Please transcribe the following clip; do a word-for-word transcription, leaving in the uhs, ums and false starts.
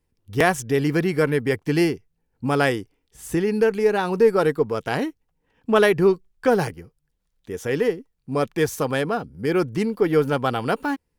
Gas delivery गर्ने व्यक्तिले मलाई सिलिन्डर लिएर आउँदै गरेको बताए मलाई ढुक्क लाग्यो। त्यसैले म त्यस समयमा मेरो दिनको योजना बनाउन पाएँ।